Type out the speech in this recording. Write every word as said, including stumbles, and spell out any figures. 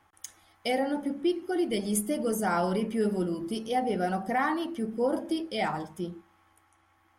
Erano più piccoli degli stegosauri più evoluti e avevano crani più corti e alti.